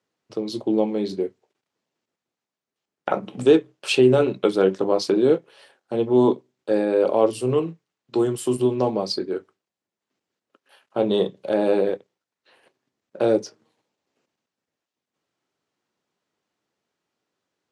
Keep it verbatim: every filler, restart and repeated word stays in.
Tımızı kullanmayız diyor. Ya, ve şeyden özellikle bahsediyor. Hani bu, eee, Arzu'nun doyumsuzluğundan bahsediyor. Hani, eee Evet.